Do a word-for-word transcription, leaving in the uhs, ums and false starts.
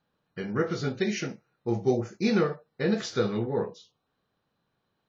and representation of both inner and external worlds.